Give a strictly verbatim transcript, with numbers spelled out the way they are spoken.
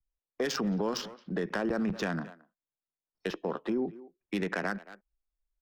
És un gos de talla mitjana, esportiu i de caràcter.